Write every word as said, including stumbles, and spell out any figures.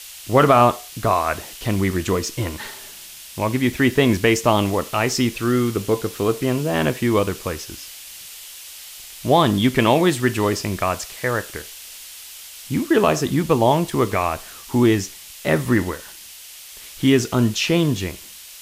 What about God can we rejoice in? Well, I'll give you three things based on what I see through the book of Philippians and a few other places. One, you can always rejoice in God's character. You realize that you belong to a God who is everywhere. He is unchanging.